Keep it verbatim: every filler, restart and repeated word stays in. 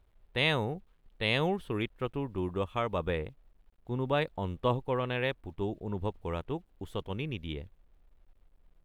তেওঁ তেওঁৰ চৰিত্ৰটোৰ দুৰ্দশাৰ বাবে কোনোবাই অন্তঃকৰণেৰে পুতৌ অনুভৱ কৰাটোক উচটনি নিদিয়ে।